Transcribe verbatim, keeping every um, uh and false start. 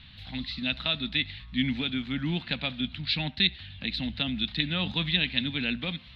Frank Sinatra, doté d'une voix de velours capable de tout chanter avec son timbre de ténor, revient avec un nouvel album